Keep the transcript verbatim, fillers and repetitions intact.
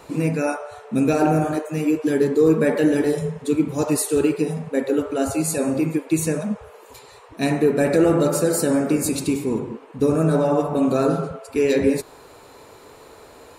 ने कहा बंगाल में उन्होंने इतने युद्ध लड़े, दो बैटल लड़े जो कि बहुत हिस्टोरिक है, battle of Plassey seventeen fifty seven and battle of Buxar seventeen sixty four, दोनों नवाब ऑफ बंगाल के अगेंस्ट